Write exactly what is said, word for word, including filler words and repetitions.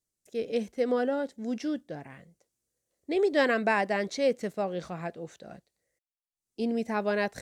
که احتمالات وجود دارند. نمیدانم بعداً چه اتفاقی خواهد افتاد. این میتواند